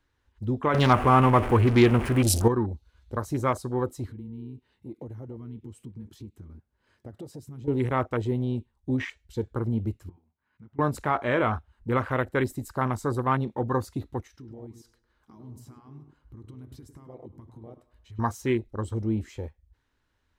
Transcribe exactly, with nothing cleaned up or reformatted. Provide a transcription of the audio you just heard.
Důkladně naplánovat pohyby jednotlivých sborů, trasy zásobovacích linií i odhadovaný postup nepřítele. Takto se snažil vyhrát tažení už před první bitvou. Napoleonská éra byla charakteristická nasazováním obrovských počtů vojsk a on sám proto nepřestával opakovat, že masy rozhodují vše.